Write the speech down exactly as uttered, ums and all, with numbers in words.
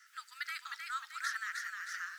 หนูก็ไม่ได้ออกนอกกฎขนาดขนาดค่ะ